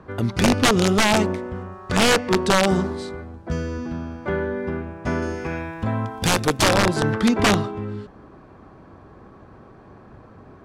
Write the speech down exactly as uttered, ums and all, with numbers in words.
and people are like paper dolls. Paper dolls and people